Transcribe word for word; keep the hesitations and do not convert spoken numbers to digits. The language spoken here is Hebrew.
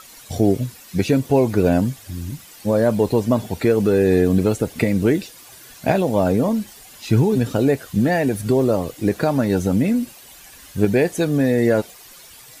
בחור בשם פול גרם, הוא היה באותו זמן חוקר באוניברסיטת קיימברידג', היה לו רעיון שהוא מחלק מאה אלף דולר לכמה יזמים, ובעצם